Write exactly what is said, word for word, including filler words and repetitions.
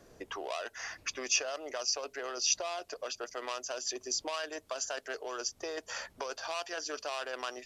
tuar. Kështu që nga sot për orës shtatë është performanca e Street Smile-it, pastaj për orës tetë bëhet hapja zyrtare